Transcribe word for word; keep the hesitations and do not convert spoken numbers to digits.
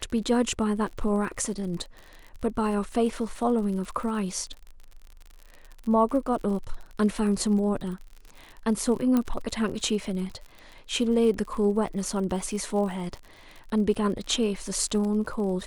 to be judged by that poor accident, but by our faithful following of Christ. Margaret got up and found some water, and soaking her pocket handkerchief in it, she laid the cool wetness on Bessie's forehead and began to chafe the stone-cold